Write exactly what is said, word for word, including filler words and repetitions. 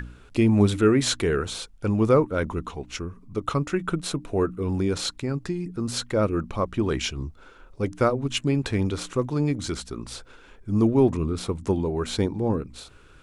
Game was very scarce, and without agriculture, the country could support only a scanty and scattered population, like that which maintained a struggling existence in the wilderness of the lower Saint Lawrence.